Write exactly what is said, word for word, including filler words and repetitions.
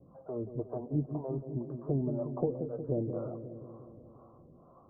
So the euthanasia became an important agenda.